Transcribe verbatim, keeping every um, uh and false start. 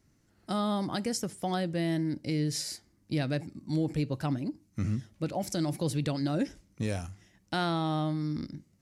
Um, I guess the fire ban is, yeah, we have more people coming. Mm-hmm. But often, of course, we don't know. Yeah. Um,